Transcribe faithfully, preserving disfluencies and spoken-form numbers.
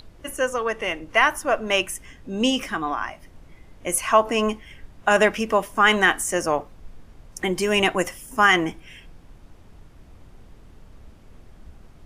The sizzle within. That's what makes me come alive, is helping other people find that sizzle and doing it with fun